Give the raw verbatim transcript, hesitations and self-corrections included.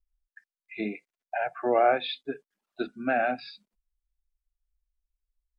He appraised the mass